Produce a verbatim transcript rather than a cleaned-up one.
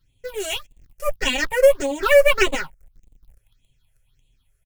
তুই তাড়াতাড়ি দৌড়াইবে বাবা।